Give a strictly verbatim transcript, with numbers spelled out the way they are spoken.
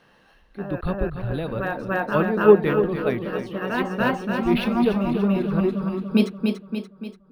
की दुखापत झाल्यावर ऑलिगोडेंड्रोसाइट्स एकतर पेशींच्या भिंतीवर निर्धारित